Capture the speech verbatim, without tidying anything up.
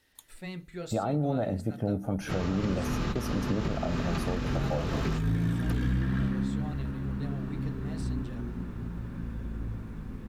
Die Einwohnerentwicklung von Schwerin lässt sich bis ins Mittelalter zurückverfolgen.